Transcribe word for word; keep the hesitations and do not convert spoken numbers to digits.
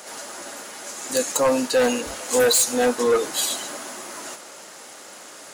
The content was nebulous.